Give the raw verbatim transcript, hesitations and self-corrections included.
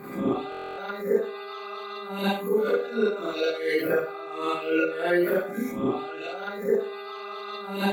Malaika, malaika, malaika.